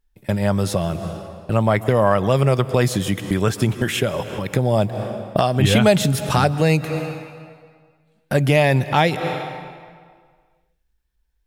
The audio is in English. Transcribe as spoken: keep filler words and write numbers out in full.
and Amazon. And I'm like, there are eleven other places you could be listing your show. I'm like, come on. Um, and yeah. she mentions Podlink. Again, I